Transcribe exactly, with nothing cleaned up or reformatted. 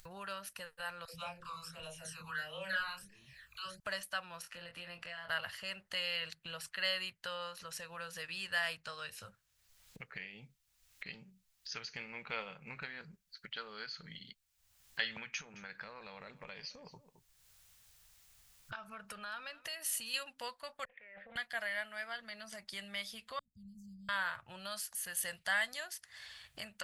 seguros que dan los bancos a las aseguradoras, los préstamos que le tienen que dar a la gente, el- los créditos, los seguros de vida y todo eso. Ok, ok. Sabes que nunca, nunca había escuchado de eso y hay mucho mercado laboral para eso. Afortunadamente sí, un poco porque es una carrera nueva, al menos aquí en México, a unos sesenta años.